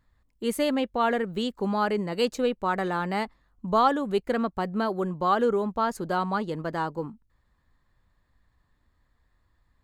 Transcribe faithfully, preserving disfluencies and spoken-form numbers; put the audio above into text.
இசையமைப்பாளர் வி. குமாரின் நகைச்சுவைப் பாடலான பாலு விக்ரம பத்ம உன் பாலு ரோம்பா சுதாமா என்பதாகும்.